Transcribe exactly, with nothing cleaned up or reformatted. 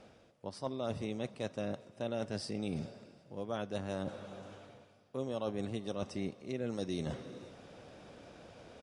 وصلى في مكة ثلاث سنين، وبعدها أمر بالهجرة إلى المدينة.